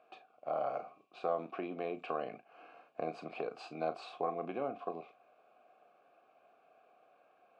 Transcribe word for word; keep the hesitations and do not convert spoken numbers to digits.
uh, some pre-made terrain and some kits, and that's what I'm going to be doing for